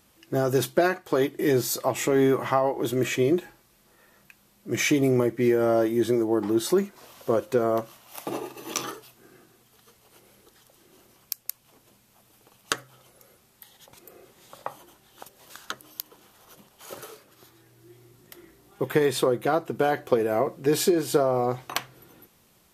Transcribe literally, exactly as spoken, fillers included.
Now this back plate is, I'll show you how it was machined. Machining might be uh, using the word loosely, but uh, okay, so I got the back plate out. This is uh,